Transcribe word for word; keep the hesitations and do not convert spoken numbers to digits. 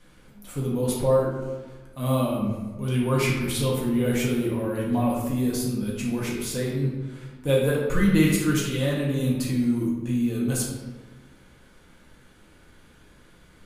for the most part. Um, whether you worship yourself or you actually are a monotheist and that you worship Satan, that, that predates Christianity into the uh, Mes-